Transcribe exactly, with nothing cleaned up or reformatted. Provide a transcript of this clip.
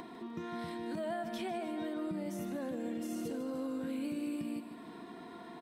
Love came and whispered a story.